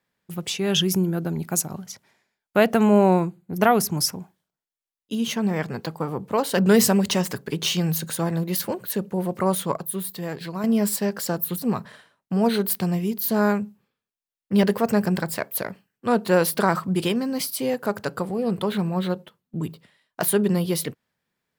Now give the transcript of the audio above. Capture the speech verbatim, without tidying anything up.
вообще жизнь медом не казалась. Поэтому здравый смысл. И еще, наверное, такой вопрос. Одной из самых частых причин сексуальных дисфункций по вопросу отсутствия желания секса, отсутствия может становиться неадекватная контрацепция. Ну, это страх беременности как таковой, он тоже может быть. Особенно если